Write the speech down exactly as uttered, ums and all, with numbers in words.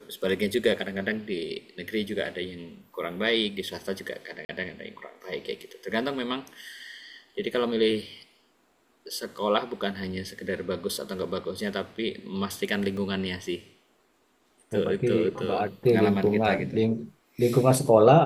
sebaliknya juga kadang-kadang di negeri juga ada yang kurang baik, di swasta juga kadang-kadang ada yang kurang baik kayak gitu. Tergantung memang. Jadi kalau milih sekolah bukan hanya sekedar bagus atau enggak bagusnya, tapi memastikan lingkungannya sih. Itu itu, itu pengalaman kita gitu. Ling, lingkungan sekolah